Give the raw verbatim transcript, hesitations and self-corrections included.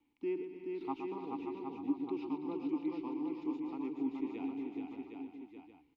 গুপ্ত সাম্রাজ্যটি সর্বোচ্চ স্থানে পৌঁছে যায়।